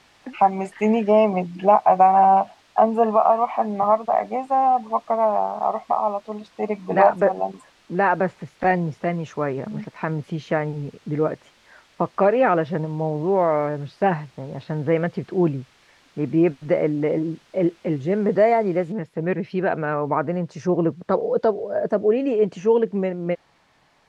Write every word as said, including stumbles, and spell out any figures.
حمستني جامد. لا ده انا انزل بقى، اروح النهارده اجازه، بفكر اروح بقى على طول اشترك لا دلوقتي ب... ولا انزل؟ لا بس استني استني شوية، ما تتحمسيش يعني دلوقتي. فكري علشان الموضوع مش سهل يعني، عشان زي ما انتي بتقولي اللي بيبدأ ال... ال... ال- الجيم ده يعني لازم يستمر فيه بقى. ما وبعدين انت شغلك، طب طب طب قولي لي انت شغلك من من